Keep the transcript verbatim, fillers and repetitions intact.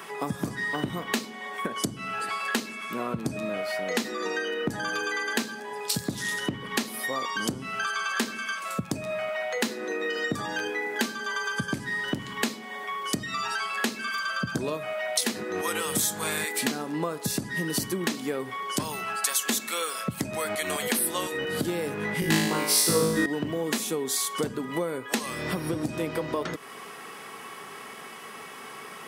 Uh-huh, uh-huh. Y'all need to mess up. Fuck, man. Hello? What up, swag? Not much in the studio. Oh, that's what's good. You working on your flow? Yeah, hitting my story with more shows. Spread the word. What? I really think I'm about to